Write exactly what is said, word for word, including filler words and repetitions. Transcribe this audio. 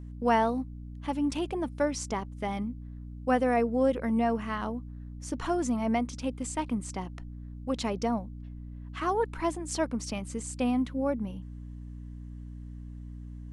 Well, having taken the first step then, whether I would or no how, supposing I meant to take the second step, which I don't, how would present circumstances stand toward me?